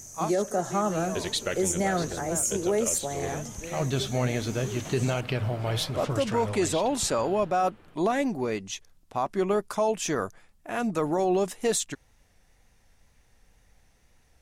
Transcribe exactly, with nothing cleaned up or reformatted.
Yokohama is, is now an icy wasteland. How disappointing is it that you did not get home ice in the but first round? But the book is also about language, popular culture, and the role of history.